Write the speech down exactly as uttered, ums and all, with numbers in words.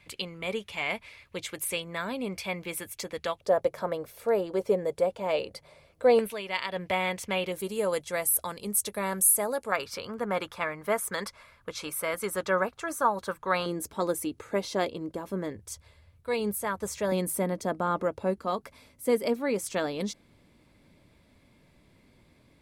in Medicare, which would see nine in ten visits to the doctor becoming free within the decade. Greens leader Adam Bandt made a video address on Instagram celebrating the Medicare investment, which he says is a direct result of Greens' policy pressure in government. Greens South Australian Senator Barbara Pocock says every Australian